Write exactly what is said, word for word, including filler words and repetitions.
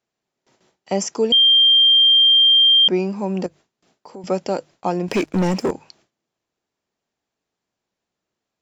as schooling bring home the coveted Olympic medal